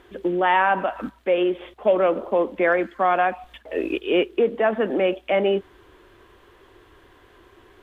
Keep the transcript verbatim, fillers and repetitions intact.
lab-based, quote-unquote, dairy products. It, it doesn't make any